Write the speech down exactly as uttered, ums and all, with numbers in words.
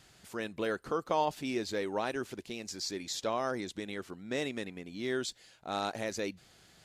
friend Blair Kirchhoff. He is a writer for the Kansas City Star. He has been here for many, many, many years, uh, has a